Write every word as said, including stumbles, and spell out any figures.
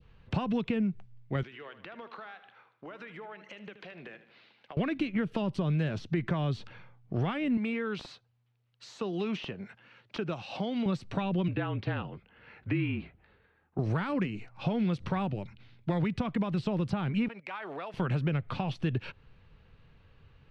Republican, whether you're a Democrat, whether you're an independent. I want to get your thoughts on this because Ryan Mears' solution to the homeless problem downtown, the rowdy homeless problem, where we talk about this all the time. Even Guy Relford has been accosted